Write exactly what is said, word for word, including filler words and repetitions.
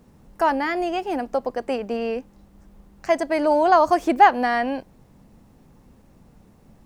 ก่อนหน้านี้ก็เห็นทำตัวปกติดีใครจะไปรู้เราว่าเขาคิดแบบนั้น